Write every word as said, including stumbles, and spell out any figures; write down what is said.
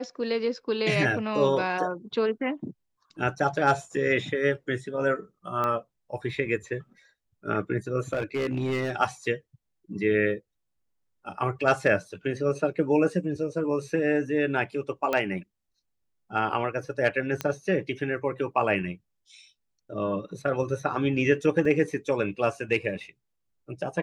স্কুলে যে স্কুলে হ্যাঁ, এখনো তো বা চা চলছে? আ চাচা আসছে, এসে প্রিন্সিপালের আ অফিসে গেছে। আ প্রিন্সিপাল স্যারকে নিয়ে আসছে যে আ আমার ক্লাসে আসছে। প্রিন্সিপাল স্যারকে বলেছে, প্রিন্সিপাল স্যার বলছে যে, "না, কেউ তো পালায় নাই। আ আমার কাছে তো অ্যাটেন্ডেন্স আসছে, টিফিনের পর কেউ পালায় নাই।" তো স্যার বলতেছে, "আমি নিজের চোখে দেখেছি, চলেন ক্লাসে দেখে আসি।" চাচা